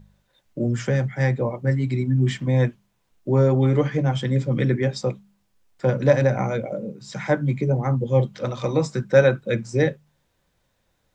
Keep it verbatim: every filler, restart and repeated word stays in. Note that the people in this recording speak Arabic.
ومش فاهم حاجة وعمال يجري يمين وشمال و- ويروح هنا عشان يفهم ايه اللي بيحصل. فلا لا ع- ع- سحبني كده معاه، انبهرت. انا خلصت الثلاث اجزاء